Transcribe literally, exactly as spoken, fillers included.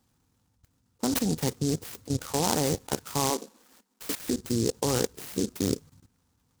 Punching techniques in karate are called "tsuki" or "tsuki".